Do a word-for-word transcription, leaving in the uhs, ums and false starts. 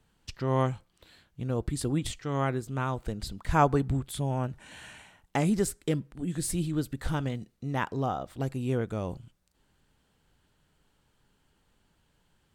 straw, you know, a piece of wheat straw out of his mouth and some cowboy boots on. And he just, you could see he was becoming Nat Love like a year ago.